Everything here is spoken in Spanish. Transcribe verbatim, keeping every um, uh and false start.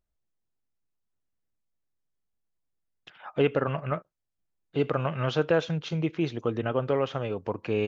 Oye, pero no, no, oye, pero no, no se te hace un chin difícil coordinar con todos los amigos, porque